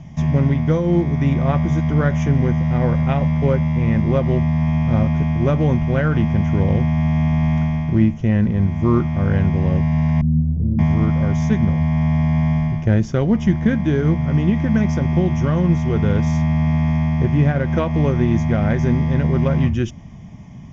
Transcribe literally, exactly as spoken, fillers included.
when we go the opposite direction with our output and level, uh, level and polarity control, we can invert our envelope, invert our signal. Okay, so what you could do, I mean, you could make some cool drones with this if you had a couple of these guys, and, and it would let you just